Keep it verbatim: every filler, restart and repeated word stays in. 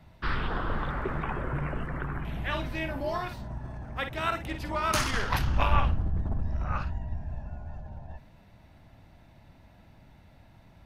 Alexander Morris? I gotta get you out of here! Ah!